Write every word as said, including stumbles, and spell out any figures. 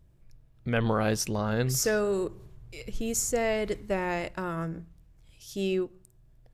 memorized lines. So he said that um, he